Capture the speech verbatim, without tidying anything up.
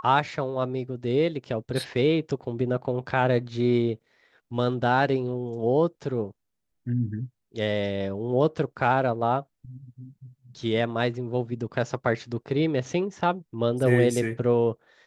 acha um amigo dele, que é o prefeito, combina com o cara de mandarem um outro, Uhum. é, um outro cara lá que é mais envolvido com essa parte do crime, assim, sabe? Mandam Sei, ele sei. pro